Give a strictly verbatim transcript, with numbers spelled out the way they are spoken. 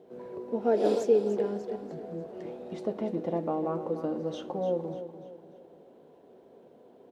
Pohađam sedmi razred. I šta tebi treba ovako za, za školu?